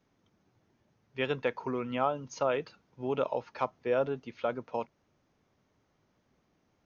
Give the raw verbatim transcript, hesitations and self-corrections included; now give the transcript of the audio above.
Während der kolonialen Zeit wurde auf Kap Verde die Flagge Port